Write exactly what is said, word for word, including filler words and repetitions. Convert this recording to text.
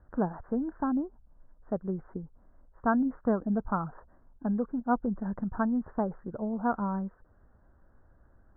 "Flirting, Fanny?" said Lucy, standing still in the path, and looking up into her companion's face with all her eyes.